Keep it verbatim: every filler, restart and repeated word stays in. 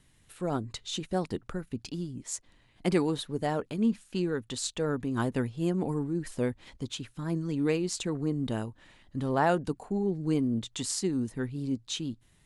front, she felt at perfect ease, and it was without any fear of disturbing either him or Reuther that she finally raised her window and allowed the cool wind to soothe her heated cheek.